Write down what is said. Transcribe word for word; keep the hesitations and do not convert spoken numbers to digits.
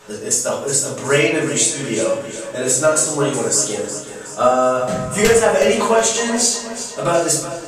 It's the it's the brain of your studio, and it's not somewhere you want to skip. Uh, if you guys have any questions about this